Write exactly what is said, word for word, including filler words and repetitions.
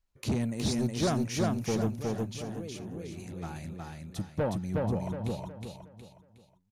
Ken is Ken the junction for the line to Bonnie Rock.